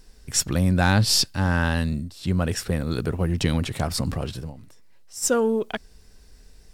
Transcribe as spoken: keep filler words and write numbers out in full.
explain that, and you might explain a little bit what you're doing with your capstone project at the moment. So